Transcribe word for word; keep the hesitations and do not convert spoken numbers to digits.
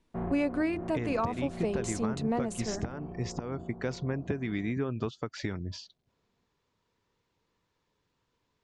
We agreed that the awful fate seemed to menace her. Pakistán estaba eficazmente dividido en dos facciones.